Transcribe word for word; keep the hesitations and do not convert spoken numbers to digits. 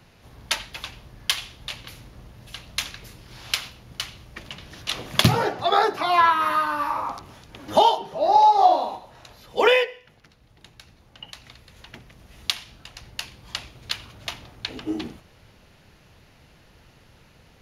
아멘타! 호! 소리!